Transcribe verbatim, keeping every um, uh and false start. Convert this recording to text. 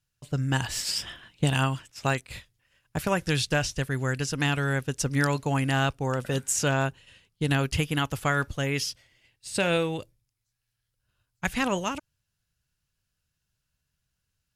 the mess. You know, it's like, I feel like there's dust everywhere. It doesn't matter if it's a mural going up or if it's, uh, you know, taking out the fireplace. So I've had a lot of